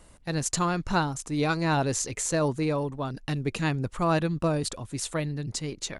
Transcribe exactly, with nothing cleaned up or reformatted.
And as time passed, the young artist excelled the old one and became the pride and boast of his friend and teacher.